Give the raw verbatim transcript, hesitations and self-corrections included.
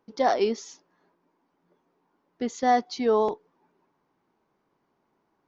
Data is pistachio.